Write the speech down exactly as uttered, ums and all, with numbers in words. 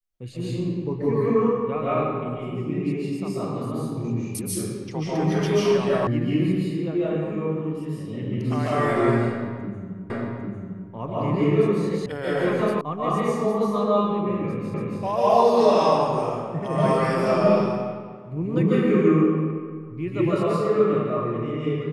E şimdi bakıyorum ya eğitimde genç insanlar nasıl dönüşüyor? Çok Çocuk kötü çok çocuk ya. ya yirmi kişilik bir aktivite yapabilirsin. Yani yirmi kişi Aynen öyle. arkadaşla aktivite. Abi geliyor Evet. ekran annesi babası da sınav veriyor mesela. Allah Allah. Aynen. Hayda. Bunu da görüyorum. Bir de başka bir örnek abi. Beni